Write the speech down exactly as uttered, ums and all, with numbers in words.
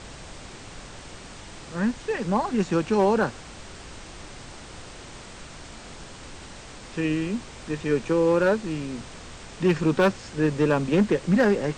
Sí, no, dieciocho horas. Sí, dieciocho horas y disfrutas de, del ambiente. Mira,